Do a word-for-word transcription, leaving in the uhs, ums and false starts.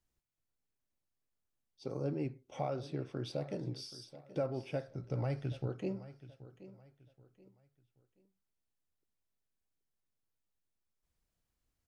So let me pause here for a second and double check that the mic is working. Mic is working. Mic is working. Mic is working.